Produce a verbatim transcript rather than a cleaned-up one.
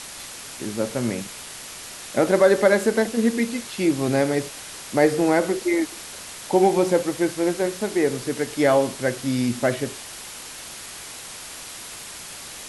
exatamente. É um trabalho que parece até ser repetitivo, né? Mas, mas não é porque, como você é professora, você deve saber. Eu não sei para que aula, para que faixa